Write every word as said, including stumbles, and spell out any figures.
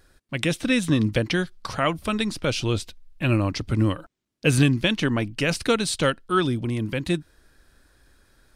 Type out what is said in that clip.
My guest today is an inventor, crowdfunding specialist, and an entrepreneur. As an inventor, my guest got his start early when he invented